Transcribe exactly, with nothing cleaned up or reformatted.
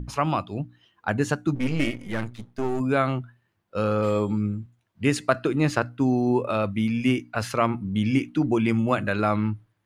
asrama tu ada satu bilik yang kita orang um, dia sepatutnya satu uh, bilik asram bilik tu boleh muat dalam